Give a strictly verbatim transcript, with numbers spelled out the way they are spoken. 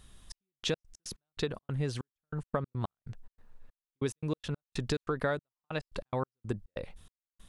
just dismounted on his return from the mine. He was English enough to disregard the hottest hours of the day.